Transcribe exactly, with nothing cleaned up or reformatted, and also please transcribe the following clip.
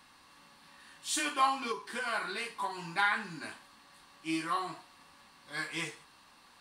Ceux dont le cœur les condamne iront euh, et